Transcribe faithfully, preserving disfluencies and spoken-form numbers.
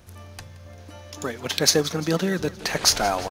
Right, what did I say was going to build here? The textile one.